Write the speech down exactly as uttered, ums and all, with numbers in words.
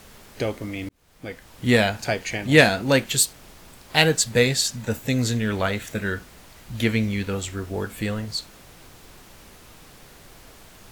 dopamine, like, yeah. type channel. Yeah, like, just at its base, the things in your life that are giving you those reward feelings.